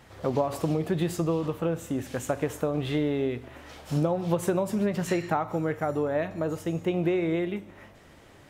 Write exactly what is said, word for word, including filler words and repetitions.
Eu gosto muito disso do, do Francisco, essa questão de não, você não simplesmente aceitar como o mercado é, mas você entender ele